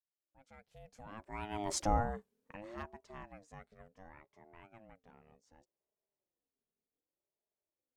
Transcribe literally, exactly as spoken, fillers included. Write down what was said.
which are key to operating the store, and Habitat Executive Director Megan McDonald says